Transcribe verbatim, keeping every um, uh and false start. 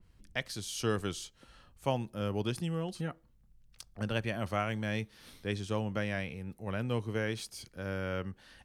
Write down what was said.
Access Service van uh, Walt Disney World. Ja. En daar heb jij ervaring mee. Deze zomer ben jij in Orlando geweest. Um,